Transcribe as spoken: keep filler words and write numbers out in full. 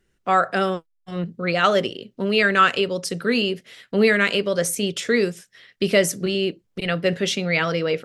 our own reality, when we are not able to grieve, when we are not able to see truth because we, you know, been pushing reality away